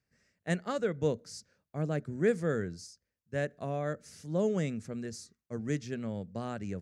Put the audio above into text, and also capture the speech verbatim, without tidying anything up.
And other books are like rivers that are flowing from this original body of